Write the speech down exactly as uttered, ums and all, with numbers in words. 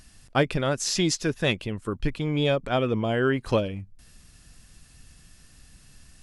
I cannot cease to thank him for picking me up out of the miry clay.